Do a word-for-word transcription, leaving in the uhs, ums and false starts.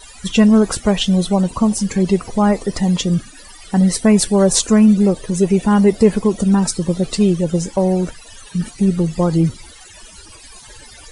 His general expression was one of concentrated, quiet attention, and his face wore a strained look as if he found it difficult to master the fatigue of his old, enfeebled body.